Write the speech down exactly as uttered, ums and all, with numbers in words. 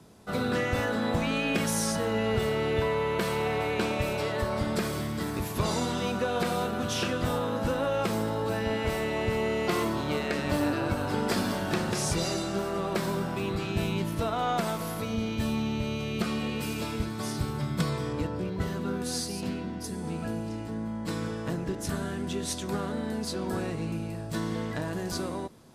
And then we say, if only God would show the way, yeah. Set the road beneath our feet, yet we never seem to meet, and the time just runs away, and as old